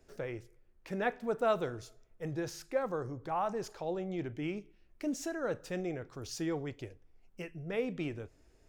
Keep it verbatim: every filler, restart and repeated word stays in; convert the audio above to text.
faith, connect with others, and discover who God is calling you to be, consider attending a Cursillo weekend. It may be the